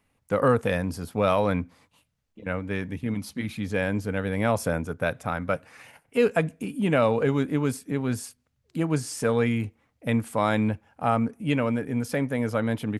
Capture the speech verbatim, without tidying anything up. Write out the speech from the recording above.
the Earth ends as well, and you know the the human species ends, and everything else ends at that time. But it, uh, you know, it was it was it was it was silly and fun. Um, you know, and the, in the same thing as I mentioned